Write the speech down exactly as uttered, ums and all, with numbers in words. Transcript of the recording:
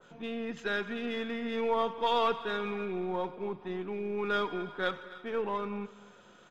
في سبيلي وقاتلوا وقتلوا لأكفرن